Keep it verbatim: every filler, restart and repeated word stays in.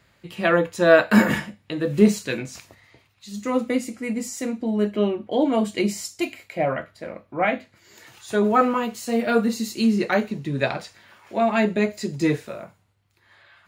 character in the distance. Just draws basically this simple little, almost a stick character, right? So one might say, oh, this is easy, I could do that. Well, I beg to differ.